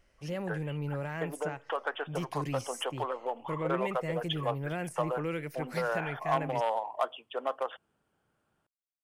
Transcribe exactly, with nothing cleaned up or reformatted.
Parliamo di una minoranza di turisti, probabilmente anche di una minoranza di coloro che frequentano il cannabis.